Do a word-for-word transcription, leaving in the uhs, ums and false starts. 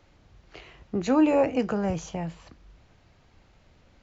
julio iglesias